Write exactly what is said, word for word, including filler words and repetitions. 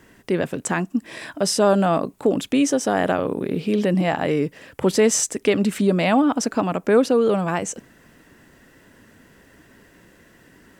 Det er i hvert fald tanken. Og så når koen spiser, så er der jo hele den her øh, proces gennem de fire maver, og så kommer der bøvser ud undervejs.